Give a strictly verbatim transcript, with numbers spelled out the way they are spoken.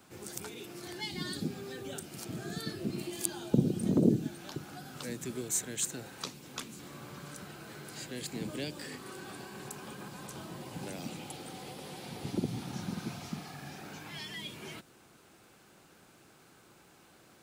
Ето го среща срещния бряг. Браво.